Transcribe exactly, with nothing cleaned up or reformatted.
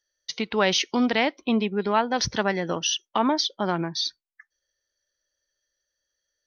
constitueix un dret individual dels treballadors, homes o dones.